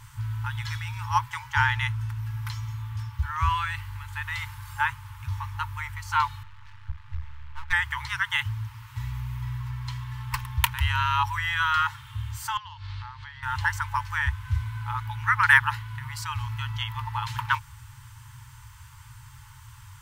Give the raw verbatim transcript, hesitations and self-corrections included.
những cái miếng óp chống trải nè. Rồi mình sẽ đi đây những phần tắp bi phía sau. Ok, chuẩn nha các chị. Thì uh, Huy uh, sơ lược uh, vì uh, thấy sản phẩm về uh, cũng rất là đẹp rồi, thì Huy sơ lược cho anh chị và các bạn mình nằm